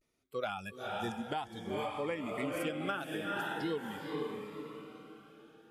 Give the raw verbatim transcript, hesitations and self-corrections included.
del dibattito, della polemica infiammata in questi giorni